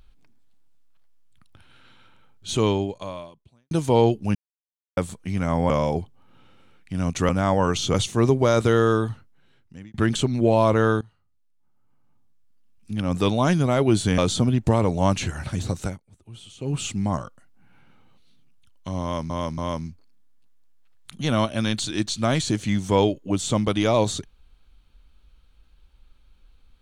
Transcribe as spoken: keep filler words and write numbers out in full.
So, uh, plan to vote when you have, you know, uh, you know, an hour assess for the weather, maybe bring some water. You know, the line that I was in, uh, somebody brought a lawn chair, and I thought that was so smart. Um, um, um, you know, and it's it's nice if you vote with somebody else.